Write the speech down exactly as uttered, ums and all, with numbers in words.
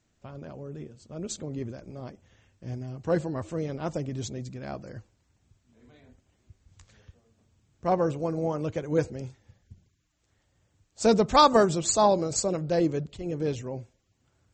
find out where it is. I'm just going to give you that tonight. And uh, pray for my friend. I think he just needs to get out there. Amen. Proverbs one one, look at it with me. It said, the Proverbs of Solomon, son of David, king of Israel,